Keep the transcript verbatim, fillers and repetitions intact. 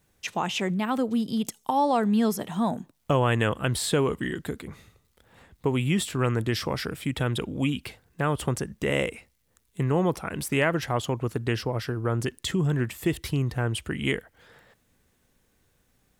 dishwasher now that we eat all our meals at home. Oh, I know. I'm so over your cooking. But we used to run the dishwasher a few times a week. Now it's once a day. In normal times, the average household with a dishwasher runs it two hundred fifteen times per year.